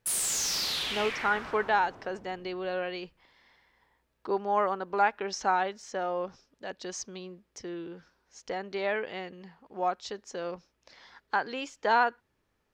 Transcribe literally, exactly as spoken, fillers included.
No time for that, because then they would already go more on the blacker side, so that just means to stand there and watch it. So at least that